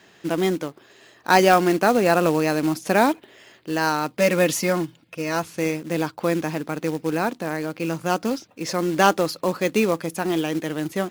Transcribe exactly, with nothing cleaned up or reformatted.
ayuntamiento haya aumentado, y ahora lo voy a demostrar, la perversión que hace de las cuentas el Partido Popular. Traigo aquí los datos, y son datos objetivos que están en la intervención